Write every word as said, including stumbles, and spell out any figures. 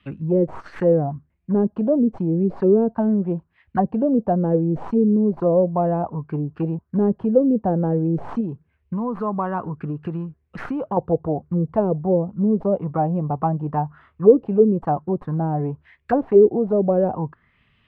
Yes, Sarah. Na kilomita iri soro aka nri, na kilomita narị isii n'ụzọ gbara okirikiri, na kilomita narị isii n'ụzọ gbara okirikiri si ọpụpụ nke abụọ n'ụzọ Ibrahim Babangida ruo kilomita otu narị, gafee ụzọ gbara okirikiri